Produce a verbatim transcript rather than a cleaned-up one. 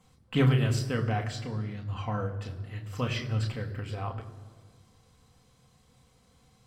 giving us their backstory and the heart and, and fleshing those characters out.